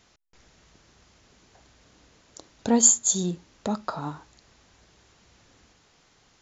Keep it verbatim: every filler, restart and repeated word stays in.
прости пока